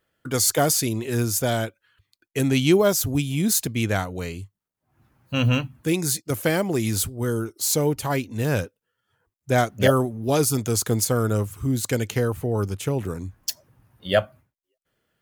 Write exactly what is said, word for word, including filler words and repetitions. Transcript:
discussing is that in the U S we used to be that way. Mm-hmm. Things, the families were so tight knit that yep. there wasn't this concern of who's going to care for the children. Yep.